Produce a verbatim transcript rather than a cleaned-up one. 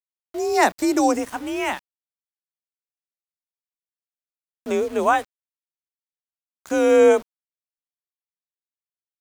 เนี่ยพี่ดูสิครับเนี่ยหรือหรือว่าคือ